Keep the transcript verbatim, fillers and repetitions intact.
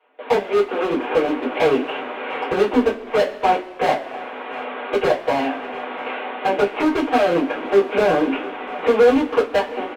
every brief for them to take. So this is a step by step to get there. And the two battalions were planned to really put that in